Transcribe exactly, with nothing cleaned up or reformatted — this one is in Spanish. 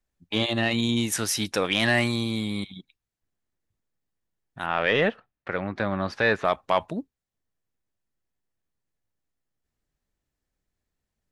Bien ahí, Sosito, bien ahí. A ver, pregúntenme ustedes a Papu.